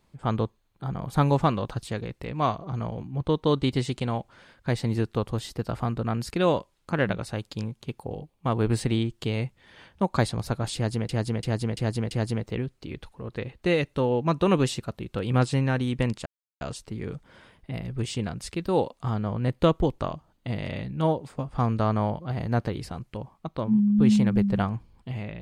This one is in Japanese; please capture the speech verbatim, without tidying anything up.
ファンド、あの、さん号ファンドを立ち上げて、まあ、あの、元々 ディーティー 式の会社にずっと投資してたファンドなんですけど、彼らが最近結構、まあ、ウェブスリー 系の会社も探し始めて、始めて、始めて、始めて、始めてるっていうところで、で、えっと、まあ、どの ブイシー かというと、イマジナリーベンチャーズっていう、えー、ブイシー なんですけど、あの、ネットアポーター、えー、のファウンダーの、えー、ナタリーさんと、あと ブイシー のベテラン、え